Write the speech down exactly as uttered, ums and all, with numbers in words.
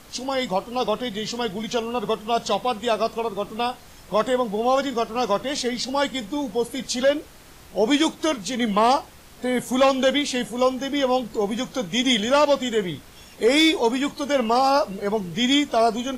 সময় এই ঘটনা ঘটে, যে সময় গুলি চালানোর ঘটনা, চপার দিয়ে আঘাত করার ঘটনা ঘটে এবং বোমাবাজির ঘটনা ঘটে, সেই সময় কিন্তু উপস্থিত ছিলেন অভিযুক্তর যিনি মা ফুলন দেবী, সেই ফুলন দেবী এবং অভিযুক্ত দিদি লীলাবতী দেবী। এই অভিযুক্তদের মা এবং দিদি তারা দুজন